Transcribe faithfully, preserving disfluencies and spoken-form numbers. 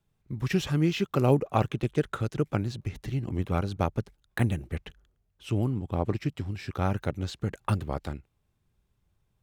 بہٕ چھس ہمیشہٕ کلاؤڈ آرکیٹیکچر خٲطرٕ پننس بہترین امیدوارس باپت کنڈین پیٹھ ۔ سون مقابلہٕ چھ تہنٛد شکار کرنس پیٹھ اند واتان۔